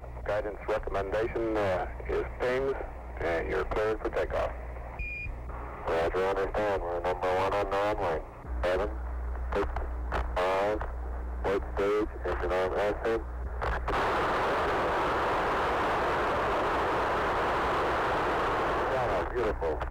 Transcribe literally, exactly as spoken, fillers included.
Guidance recommendation uh, is pings, and you're cleared for takeoff. Roger, understand. We're number one on the runway. Seven, six, five, wait stage, engine arm ascent. Beautiful.